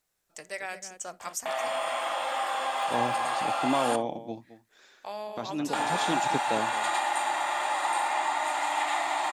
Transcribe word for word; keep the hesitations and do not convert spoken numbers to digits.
내가 진짜 밥 살게. 어, 진짜 고마워. 뭐, 어, 맛있는 거 아무튼 뭐 사주면 좋겠다.